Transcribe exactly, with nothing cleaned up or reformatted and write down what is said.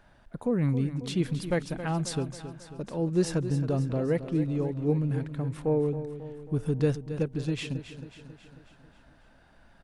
Accordingly, the chief inspector answered that all this had been done directly the old woman had come forward with her de deposition.